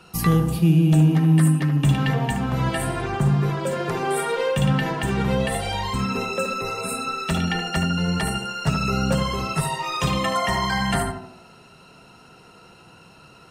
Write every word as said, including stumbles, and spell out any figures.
सखी